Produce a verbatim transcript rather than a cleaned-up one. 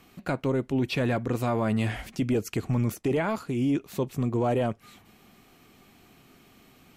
которые получали образование в тибетских монастырях и, собственно говоря,